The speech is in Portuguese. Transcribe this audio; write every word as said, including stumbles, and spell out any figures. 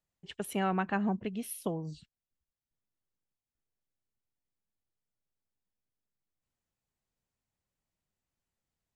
Tipo assim, é um macarrão preguiçoso.